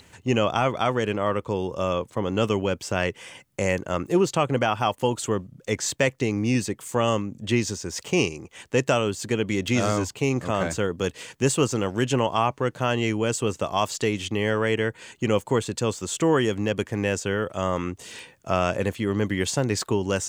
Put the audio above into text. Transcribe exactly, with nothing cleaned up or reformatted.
You know, I, I read an article uh, from another website, and um, it was talking about how folks were expecting music from Jesus is King. They thought it was going to be a Jesus oh, is King concert, okay. but this was an original opera. Kanye West was the offstage narrator. You know, of course, it tells the story of Nebuchadnezzar. Um, uh, and if you remember your Sunday school lesson,